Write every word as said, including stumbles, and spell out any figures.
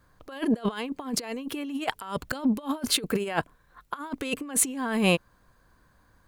پر دوائیں پہنچانے کے لیے آپ کا بہت شکریہ۔ آپ ایک مسیحا ہیں۔